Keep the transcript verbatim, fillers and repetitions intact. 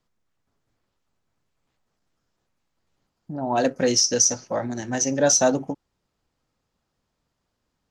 Não olha para isso dessa forma, né? Mas é engraçado